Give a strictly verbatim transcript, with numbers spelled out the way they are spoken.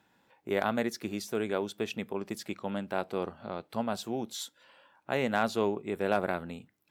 je americký historik a úspešný politický komentátor Thomas Woods a jej názov je veľavravný.